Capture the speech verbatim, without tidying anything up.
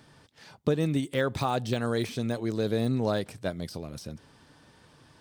But in the AirPod generation that we live in, like, that makes a lot of sense.